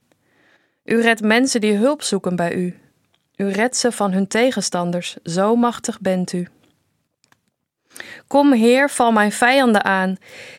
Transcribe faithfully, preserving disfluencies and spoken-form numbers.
U redt mensen die hulp zoeken bij u. U redt ze van hun tegenstanders, zo machtig bent u. Kom, Heer, val mijn vijanden aan.